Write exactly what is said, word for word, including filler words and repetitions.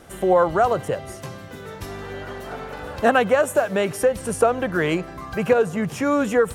for relatives. And I guess that makes sense to some degree because you choose your